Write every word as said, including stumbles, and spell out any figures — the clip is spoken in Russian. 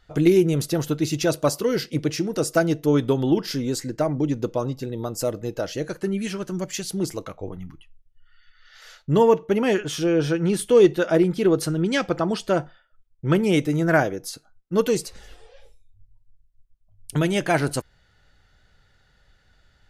с тем, что ты сейчас построишь, и почему-то станет твой дом лучше, если там будет дополнительный мансардный этаж. Я как-то не вижу в этом вообще смысла какого-нибудь. Но вот, понимаешь, не стоит ориентироваться на меня, потому что мне это не нравится. Ну, то есть, мне кажется,